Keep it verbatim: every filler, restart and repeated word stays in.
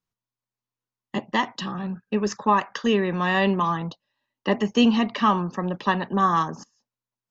At that time, it was quite clear in my own mind that the thing had come from the planet Mars.